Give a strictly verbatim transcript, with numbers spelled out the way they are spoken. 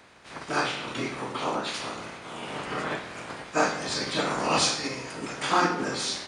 National Negro College Fund. That is a generosity and the kindness